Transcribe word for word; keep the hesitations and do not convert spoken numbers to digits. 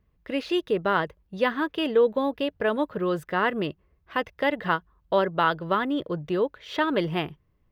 कृषि के बाद यहाँ के लोगों के प्रमुख रोज़गार में हथकरघा और बागवानी उद्योग शामिल हैं।